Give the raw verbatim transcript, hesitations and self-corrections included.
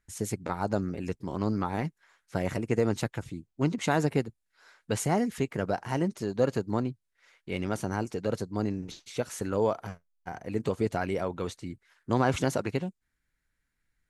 يحسسك بعدم الاطمئنان معاه، فهيخليكي دايما شاكه فيه وانت مش عايزه كده. بس هل الفكره بقى، هل انت تقدري تضمني؟ يعني مثلا هل تقدري تضمني ان الشخص اللي هو اللي انت وافقت عليه او اتجوزتيه ان هو ما عرفش ناس قبل كده؟